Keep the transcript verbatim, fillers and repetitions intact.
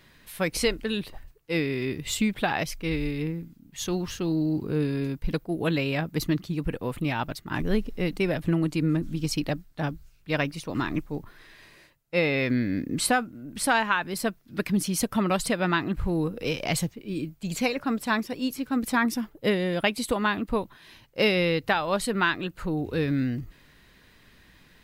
for eksempel øh, sygeplejerske, sosu, øh, pædagoger, lærer, hvis man kigger på det offentlige arbejdsmarked. Ikke? Det er i hvert fald nogle af dem, vi kan se, der, der bliver rigtig stor mangel på. Øhm, så, så har vi, så, hvad kan man sige, så kommer der også til at være mangel på øh, altså, digitale kompetencer, I T-kompetencer, øh, rigtig stor mangel på. Øh, der er også mangel på... Øh,